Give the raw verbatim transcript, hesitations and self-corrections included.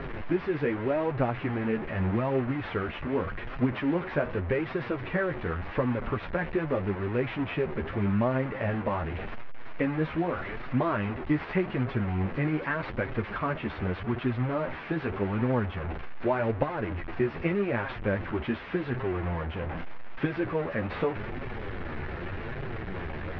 This is a well-documented and well-researched work, which looks at the basis of character from the perspective of the relationship between mind and body. In this work, mind is taken to mean any aspect of consciousness which is not physical in origin, while body is any aspect which is physical in origin. Physical and so